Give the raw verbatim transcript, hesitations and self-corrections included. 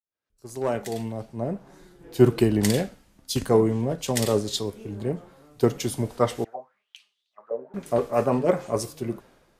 Кызылай коомунун атынан Түрк элине, ЧИКа уюмуна чоң ыраазычылык билдирем. төрт жүз муктаж болгон адамдар азык-түлүк